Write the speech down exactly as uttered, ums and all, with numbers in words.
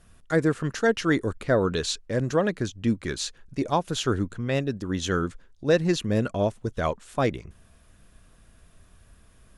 Either from treachery or cowardice, Andronicus Ducas, the officer who commanded the reserve, led his men off without fighting.